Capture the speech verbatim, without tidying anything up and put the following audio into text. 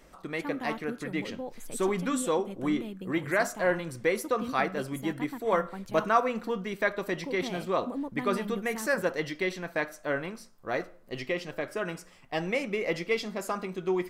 to make an accurate prediction. So we do so, we regress earnings based on height as we did before, but now we include the effect of education as well, because it would make sense that education affects earnings, right? Education affects earnings, and maybe education has something to do with